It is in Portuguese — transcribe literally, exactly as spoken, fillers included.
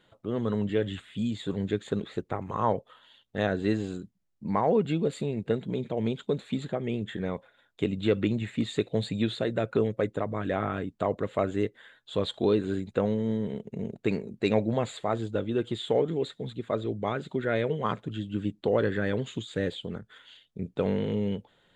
cama num dia difícil, num dia que você, não- você tá mal, né? Às vezes, mal eu digo assim, tanto mentalmente quanto fisicamente, né? Aquele dia bem difícil, você conseguiu sair da cama para ir trabalhar e tal, para fazer suas coisas. Então, hum, tem, tem algumas fases da vida que só de você conseguir fazer o básico já é um ato de, de vitória, já é um sucesso, né? Então.